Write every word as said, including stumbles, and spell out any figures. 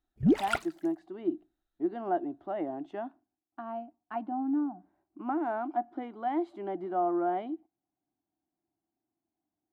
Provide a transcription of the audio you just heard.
Practice next week. You're going to let me play, aren't you? I, I don't know. Mom, I played last year and I did all right.